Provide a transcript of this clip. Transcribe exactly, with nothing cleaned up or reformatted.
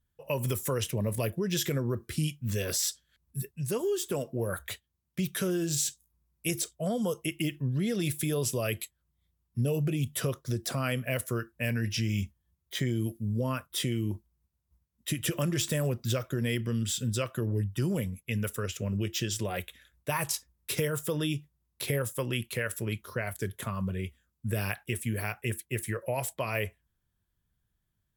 of the first one of like, we're just going to repeat this. Th- those don't work because it's almost, it, it really feels like nobody took the time, effort, energy to want to, to, to understand what Zucker and Abrams and Zucker were doing in the first one, which is like, that's carefully, carefully, carefully crafted comedy that if you have, if, if you're off by